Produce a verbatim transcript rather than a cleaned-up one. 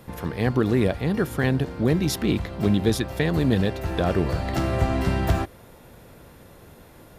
from Amber Leah and her friend Wendy Speak when you visit family minute dot org.